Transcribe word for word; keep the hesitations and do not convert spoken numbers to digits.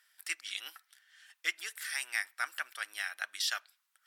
tiếp diễn. Ít nhất hai nghìn tám trăm tòa nhà đã bị sập.